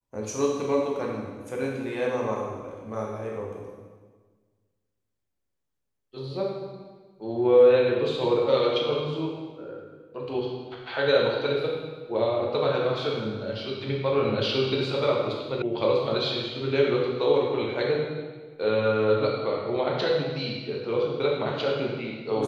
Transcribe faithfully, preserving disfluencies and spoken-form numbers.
انشيلوتي برضو كان فريندلي ياما مع ال- مع اللعيبه وكده. بالظبط. ويعني بص هو آه، تشابي الونسو برضه حاجه مختلفه. وطبعا هيبقى احسن من انشيلوتي مية مره، لان انشيلوتي لسه بيلعب باسلوب قديم وخلاص، معلش اسلوب اللعب دلوقتي اتطور وكل حاجه. آه لا بقى، وما عادش اكله جديد، يعني انت لو واخد بالك ما عادش اكله جديد. هو